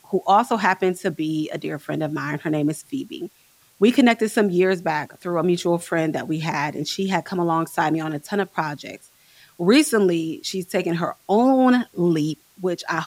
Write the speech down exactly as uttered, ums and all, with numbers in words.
who also happens to be a dear friend of mine. Her name is Phoebe. We connected some years back through a mutual friend that we had, and she had come alongside me on a ton of projects. Recently, she's taken her own leap, which I